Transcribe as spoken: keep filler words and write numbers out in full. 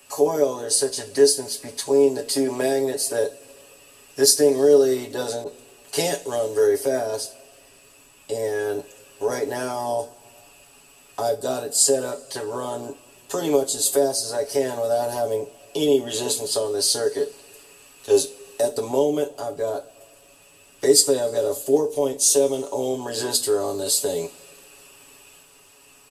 coil, there's such a distance between the two magnets that this thing really doesn't, can't run very fast. And right now I've got it set up to run pretty much as fast as I can without having any resistance on this circuit, because at the moment I've got basically I've got a four point seven ohm resistor on this thing.